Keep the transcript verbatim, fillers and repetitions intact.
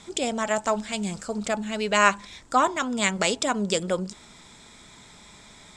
Tre Marathon hai nghìn không trăm hai mươi ba có năm nghìn bảy trăm vận động